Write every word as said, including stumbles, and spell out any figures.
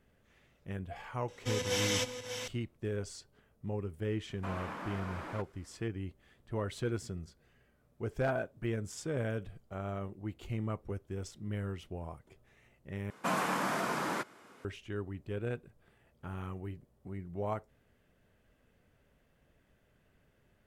And how can we keep this motivation of being a healthy city to our citizens? With that being said, uh, we came up with this Mayor's Walk. And first year we did it, uh, we we walked